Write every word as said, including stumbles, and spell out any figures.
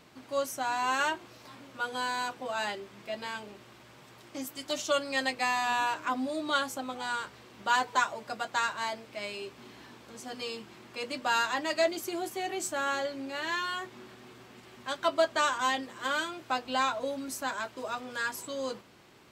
ko sa mga kuan kanang institusyon nga nagaamuma sa mga bata o kabataan kay unsa ni kay di ba ana gani si Jose Rizal nga ang kabataan ang paglaom sa ato ang nasud.